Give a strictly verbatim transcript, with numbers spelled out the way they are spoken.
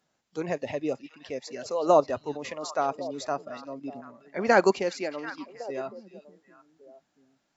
don't have the habit of eating K F C. Uh. So a lot of their promotional stuff and new stuff I normally don't know. Every time I go K F C, I normally eat. So, yeah.